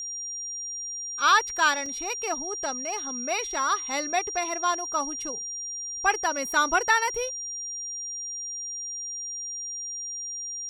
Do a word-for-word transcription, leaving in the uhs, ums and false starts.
આ જ કારણ છે કે હું તમને હંમેશા હેલ્મેટ પહેરવાનું કહું છું, પણ તમે સાંભળતા નથી.